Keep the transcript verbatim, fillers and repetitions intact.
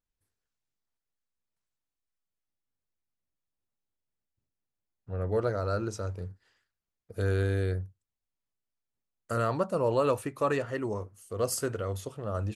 وانا بقول لك على الاقل ساعتين. أه انا عامه والله لو في قريه حلوه في راس سدر او سخنه ما عنديش